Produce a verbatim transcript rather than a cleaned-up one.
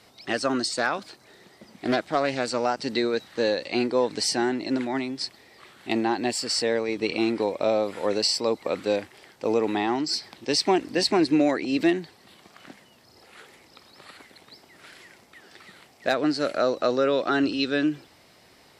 as on the south, and that probably has a lot to do with the angle of the sun in the mornings and not necessarily the angle of or the slope of the, the little mounds. This one, this one's more even. That one's a, a, a little uneven.